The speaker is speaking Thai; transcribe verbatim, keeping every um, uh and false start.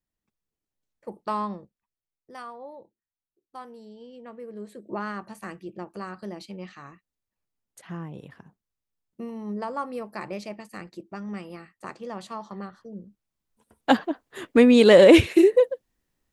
ถูกต้องแล้วตอนนี้น้องบิวรู้สึกว่าภาษาอังกฤษเรากล้าขึ้นแล้วใช่ไหมคะใช่ค่ะ อืมแล้วเรามีโอกาสได้ใช้ภาษาอังกฤษบ้างไหมอะจากที่เราชอบเขามากขึ้น ไม่มีเลย